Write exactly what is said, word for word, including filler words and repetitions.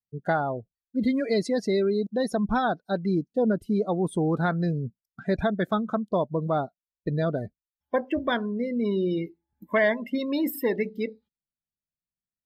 กล่าววิทยุเอเชียเสรีได้สัมภาษณ์อดีตเจ้าหน้าที่อาวุโสท่านหนึ่งให้ท่านไปฟังคำตอบเบิ่งว่าเป็นแนวใดปัจจุบันนี้นี่แขวงที่มีเศรษฐกิจ